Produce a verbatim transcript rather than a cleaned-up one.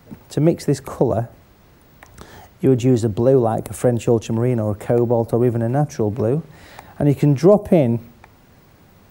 To mix this colour, you would use a blue like a French ultramarine or a cobalt or even a natural blue, and you can drop in